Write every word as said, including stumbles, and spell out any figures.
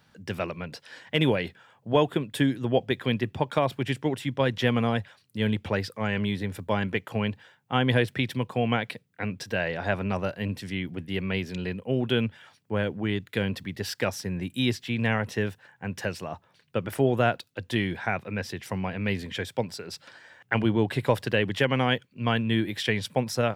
development. Anyway, welcome to the What Bitcoin Did podcast, which is brought to you by Gemini, the only place I am using for buying Bitcoin. I'm your host, Peter McCormack, and today I have another interview with the amazing Lyn Alden, where we're going to be discussing the E S G narrative and Tesla. But before that, I do have a message from my amazing show sponsors. And we will kick off today with Gemini, my new exchange sponsor.